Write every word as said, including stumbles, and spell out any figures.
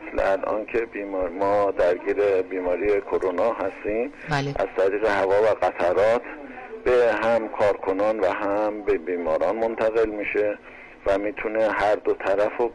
الان که بیمار ما درگیر بیماری کرونا هستیم، بله. از طریق هوا و قطرات به هم کارکنان و هم به بیماران منتقل میشه و میتونه هر دو طرف رو